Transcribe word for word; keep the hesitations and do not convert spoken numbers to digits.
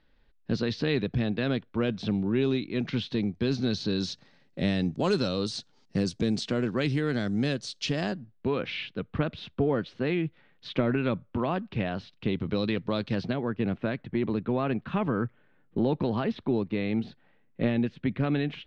As I say, the pandemic bred some really interesting businesses, and one of those has been started right here in our midst. Chad Bush, the Prep Sports, they started a broadcast capability, a broadcast network, in effect, to be able to go out and cover local high school games, and it's become an interesting